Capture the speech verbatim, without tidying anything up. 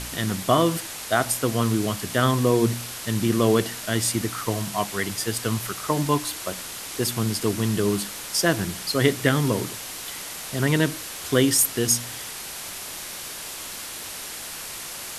and above, that's the one we want to download, and below it I see the Chrome operating system for Chromebooks, but this one is the Windows seven. So I hit download, and I'm going to place this